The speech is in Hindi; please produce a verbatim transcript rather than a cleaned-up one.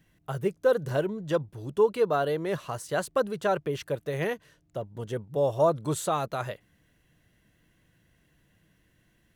अधिकतर धर्म जब भूतों के बारे में हास्यास्पद विचार पेश करते हैं तब मुझे बहुत गुस्सा आता है।